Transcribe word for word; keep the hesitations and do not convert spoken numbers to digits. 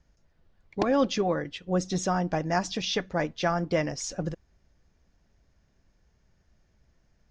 "Royal George" was designed by master shipwright John Dennis of the